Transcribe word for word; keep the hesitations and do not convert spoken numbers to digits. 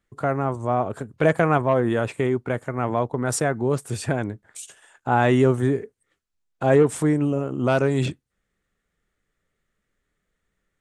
O carnaval, pré-carnaval, e acho que aí o pré-carnaval começa em agosto já, né? Aí eu vi, aí eu fui em La- Laranje,